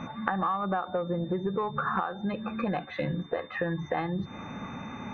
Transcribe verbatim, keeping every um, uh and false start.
I'm all about those invisible cosmic connections that transcend